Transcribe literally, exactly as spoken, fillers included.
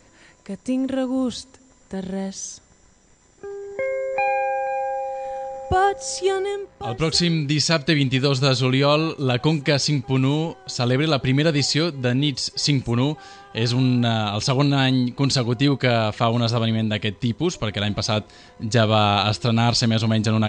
que tinc regust de res. El pròxim dissabte vint-i-dos de juliol, la Conca cinc punt u celebra la primera edició de Nits cinc punt u. És un, uh, el segon any consecutiu que fa un esdeveniment d'aquest tipus, perquè l'any passat ja va estrenar-se més o menys en una